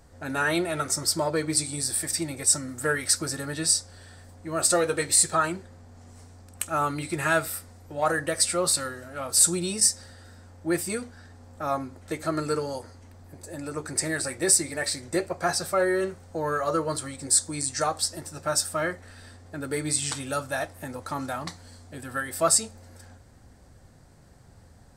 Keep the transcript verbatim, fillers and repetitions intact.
a nine, and on some small babies you can use a fifteen and get some very exquisite images. You want to start with the baby supine. Um, you can have water dextrose or uh, sweeties with you. Um, they come in little in little containers like this, so you can actually dip a pacifier in, or other ones where you can squeeze drops into the pacifier, and the babies usually love that and they'll calm down if they're very fussy.